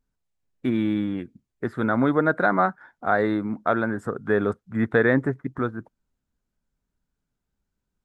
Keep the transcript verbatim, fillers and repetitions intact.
Y es una muy buena trama. Ahí hablan de, so- de los diferentes tipos de